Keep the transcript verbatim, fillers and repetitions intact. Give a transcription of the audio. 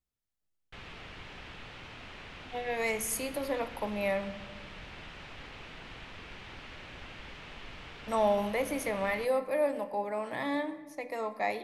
El bebecito se los comieron. No, hombre, sí se mareó, pero él no cobró nada, se quedó caído.